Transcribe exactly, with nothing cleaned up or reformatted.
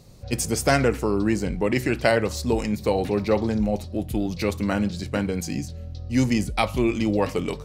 It's the standard for a reason, but if you're tired of slow installs or juggling multiple tools just to manage dependencies, U V is absolutely worth a look.